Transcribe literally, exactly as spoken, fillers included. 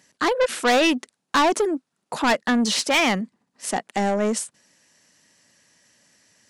I'm afraid I don't quite understand, said Alice.